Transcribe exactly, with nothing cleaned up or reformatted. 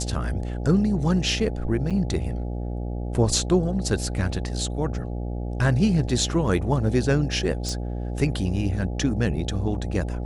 time, only one ship remained to him, for storms had scattered his squadron, and he had destroyed one of his own ships, thinking he had too many to hold together.